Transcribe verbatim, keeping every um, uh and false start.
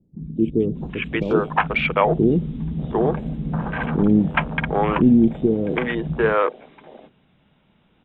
später verstaucht. So. so. Und, Und irgendwie ist der, irgendwie ist der